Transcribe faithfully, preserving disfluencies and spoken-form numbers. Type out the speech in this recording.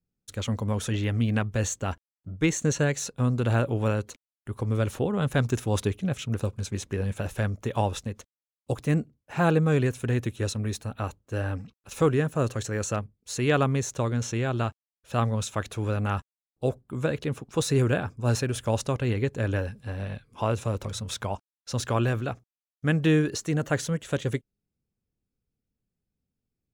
som kommer också ge mina bästa business hacks under det här året. Du kommer väl få då en femtiotvå stycken eftersom det förhoppningsvis blir ungefär femtio avsnitt. Och det är en härlig möjlighet för dig tycker jag som lyssnar att, eh, att följa en företagsresa, se alla misstagen, se alla framgångsfaktorerna och verkligen få, få se hur det är. Vare sig du ska starta eget eller eh, ha ett företag som ska, som ska levla. Men du Stina, tack så mycket för att jag fick